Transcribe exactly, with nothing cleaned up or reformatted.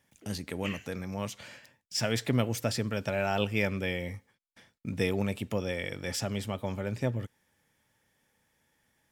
Así que bueno, tenemos... Sabéis que me gusta siempre traer a alguien de, de un equipo de, de esa misma conferencia porque